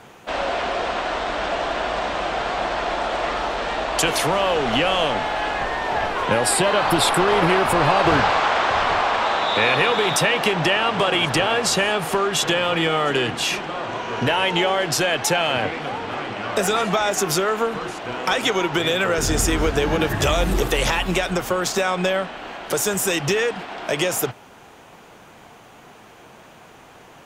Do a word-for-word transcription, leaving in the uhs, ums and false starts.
To throw, Young. They'll set up the screen here for Hubbard. And he'll be taken down, but he does have first down yardage. Nine yards that time. As an unbiased observer, I think it would have been interesting to see what they would have done if they hadn't gotten the first down there. But since they did, I guess the